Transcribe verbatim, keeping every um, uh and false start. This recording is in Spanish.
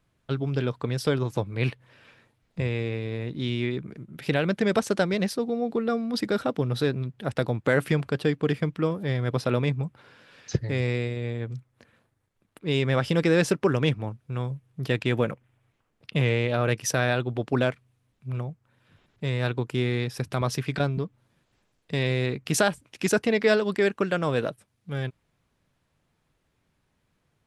álbum de los comienzos de los dos mil. Eh, y generalmente me pasa también eso como con la música de Japón, no sé, n- hasta con Perfume, ¿cachai? Por ejemplo, eh, me pasa lo mismo. Sí. Eh, y me imagino que debe ser por lo mismo, ¿no? Ya que, bueno, eh, ahora quizá es algo popular, ¿no? Eh, algo que se está masificando. Eh, quizás, quizás tiene que algo que ver con la novedad. Eh,